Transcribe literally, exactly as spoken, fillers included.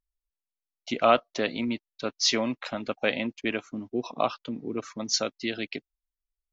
Die Art der Imitation kann dabei entweder von Hochachtung oder von Satire geprägt sein.